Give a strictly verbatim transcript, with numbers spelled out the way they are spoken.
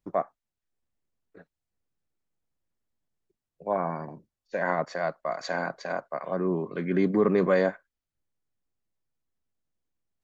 Pak. Wah, sehat, sehat, Pak. Sehat, sehat, Pak. Waduh, lagi libur nih, Pak ya.